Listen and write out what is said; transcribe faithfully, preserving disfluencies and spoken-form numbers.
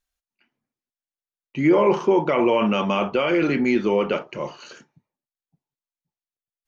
Diolch o galon am adael i mi ddod atoch.